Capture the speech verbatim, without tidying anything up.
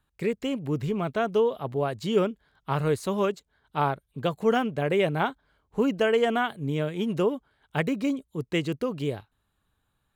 ᱠᱨᱤᱛᱨᱤᱢ ᱵᱩᱫᱫᱷᱤᱢᱚᱛᱛᱟ ᱫᱚ ᱟᱵᱚᱣᱟᱜ ᱡᱤᱭᱚᱱ ᱟᱨᱦᱚᱸᱭ ᱥᱚᱦᱚᱡ ᱟᱨ ᱜᱟᱹᱠᱷᱩᱲᱟᱱ ᱫᱟᱲᱮᱭᱟᱱᱟᱜ ᱦᱩᱭ ᱫᱟᱲᱮᱭᱟᱱᱟᱜ ᱱᱤᱭᱟᱹ ᱤᱧ ᱫᱚ ᱟᱹᱰᱤᱜᱤᱧ ᱩᱛᱛᱮᱡᱤᱛᱚ ᱜᱮᱭᱟ ᱾